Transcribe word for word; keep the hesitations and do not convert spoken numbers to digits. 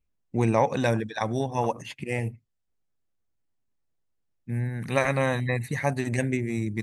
والعقلة اللي بيلعبوها وأشكال. مم. لا، أنا أنا في حد جنبي بي-